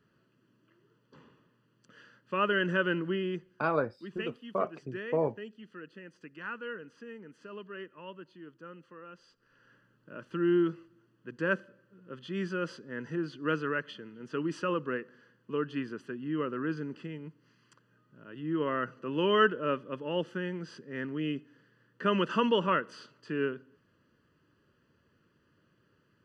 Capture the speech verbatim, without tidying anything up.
Father in heaven, we, Alice, we thank you for this day. Bob? Thank you for a chance to gather and sing and celebrate all that you have done for us uh, through the death of Jesus and his resurrection. And so we celebrate, Lord Jesus, that you are the risen King. Uh, you are the Lord of, of all things, and we come with humble hearts to